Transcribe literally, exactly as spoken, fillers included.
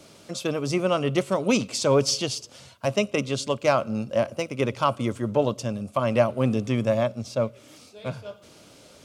and it was even on a different week. So it's just, I think they just look out and I think they get a copy of your bulletin and find out when to do that. And so... Uh,